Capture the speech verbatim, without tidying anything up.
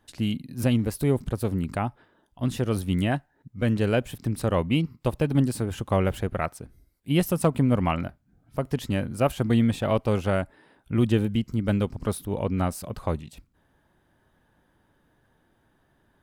Jeśli zainwestują w pracownika, on się rozwinie, będzie lepszy w tym, co robi, to wtedy będzie sobie szukał lepszej pracy. I jest to całkiem normalne. Faktycznie, zawsze boimy się o to, że ludzie wybitni będą po prostu od nas odchodzić.